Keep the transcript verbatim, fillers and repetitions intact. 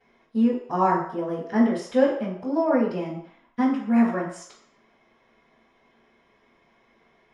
You are really understood and gloried in and reverenced.